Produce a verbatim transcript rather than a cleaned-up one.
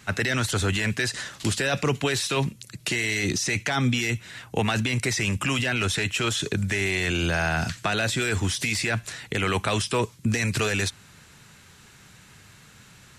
materia a nuestros oyentes, usted ha propuesto que se cambie, o más bien que se incluyan los hechos del uh, Palacio de Justicia, el Holocausto, dentro del